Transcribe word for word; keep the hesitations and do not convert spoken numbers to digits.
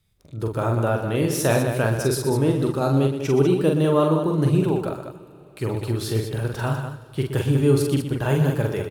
दुकानदार ने San Francisco में दुकान में चोरी करने वालों को नहीं रोका क्योंकि उसे डर था कि कहीं वे उसकी पिटाई न कर दें।